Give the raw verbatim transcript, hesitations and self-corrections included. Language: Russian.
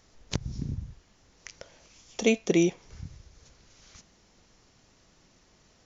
три три